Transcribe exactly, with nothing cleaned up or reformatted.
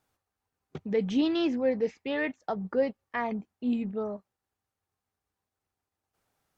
The genies were the spirits of good and evil.